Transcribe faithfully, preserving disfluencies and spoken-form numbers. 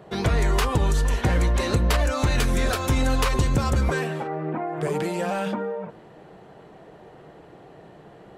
Baby, I